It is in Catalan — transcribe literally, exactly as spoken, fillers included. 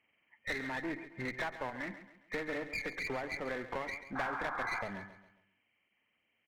El marit de cap home té dret sexual sobre el cos d'altra persona.